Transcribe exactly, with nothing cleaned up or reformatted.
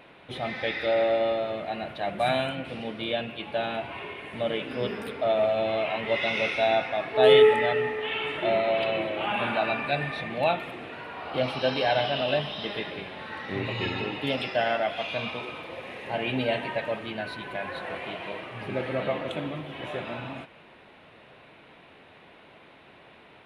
sampai ke anak cabang, kemudian kita merekrut anggota-anggota uh, partai dengan uh, menjalankan semua yang sudah diarahkan oleh D P P. Hmm. Itu, itu yang kita rapatkan untuk hari ini ya, kita koordinasikan seperti itu. Sudah berapa persen Bang kesiapannya?